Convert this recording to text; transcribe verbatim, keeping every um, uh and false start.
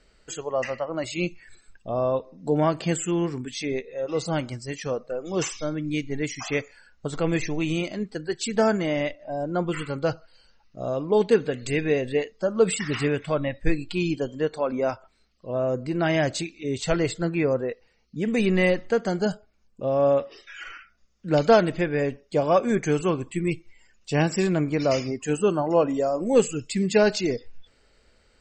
shibula ta ta na shi goma kensu rumbuchi losan gense cho da ngo san ni de le shuche wasu kame shugo yin an ta da chida ne number ju da lote da debe re ta lobshi de debe to ne pyogi ki da de toliya dinaya chi challenge na gi yore yimbe yine ta ta da lada ne pebe jaga yu jozo ge tumi jansi namge la ge jozo na lo ya ngo su timja chi